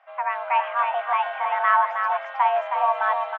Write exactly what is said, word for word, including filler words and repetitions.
Our ungray hearted lake can allow us to expose more mud.